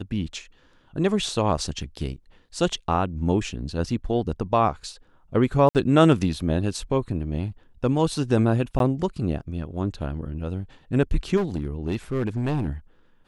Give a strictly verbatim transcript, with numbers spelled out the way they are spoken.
the beach. I never saw such a gait, such odd motions as he pulled at the box. I recall that none of these men had spoken to me, though most of them I had found looking at me at one time or another in a peculiarly furtive manner.